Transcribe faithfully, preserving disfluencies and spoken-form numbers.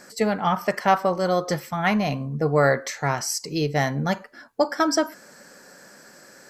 Doing off the cuff a little defining the word trust even. Like what comes up